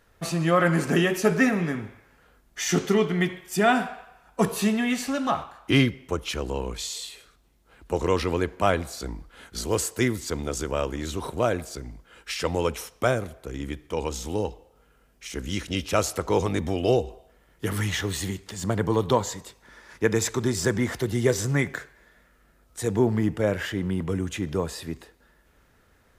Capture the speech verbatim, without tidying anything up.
Сеньоре, не здається дивним, що труд митця оцінює слимак. І почалось. Погрожували пальцем, злостивцем називали і зухвальцем, що молодь вперта і від того зло, що в їхній час такого не було. Я вийшов звідти, з мене було досить. Я десь кудись забіг, тоді я зник. Це був мій перший, мій болючий досвід.